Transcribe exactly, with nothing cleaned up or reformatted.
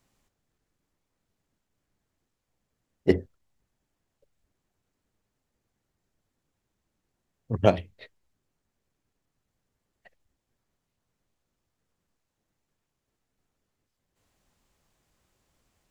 Yeah. Right.